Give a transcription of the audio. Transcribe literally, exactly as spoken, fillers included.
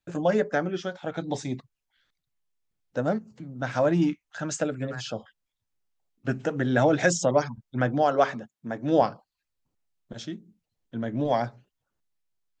في الميه بتعمل له شويه حركات بسيطه، تمام، بحوالي خمسة آلاف جنيه في تمام. الشهر، بالت- اللي هو الحصه الواحده، المجموعه الواحده، مجموعه، ماشي، المجموعه